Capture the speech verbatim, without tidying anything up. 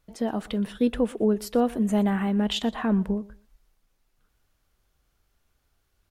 auf dem Friedhof Ohlsdorf in seiner Heimatstadt Hamburg.